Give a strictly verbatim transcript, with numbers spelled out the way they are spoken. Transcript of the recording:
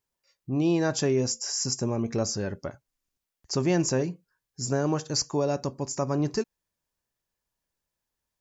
Nie inaczej jest z systemami klasy R P. Co więcej, znajomość S Q L a to podstawa nie tylko